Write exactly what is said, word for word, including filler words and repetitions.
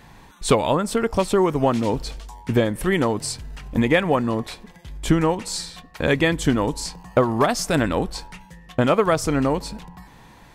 So I'll insert a cluster with one note, then three notes, and again one note, two notes, again two notes, a rest and a note, another rest and a note,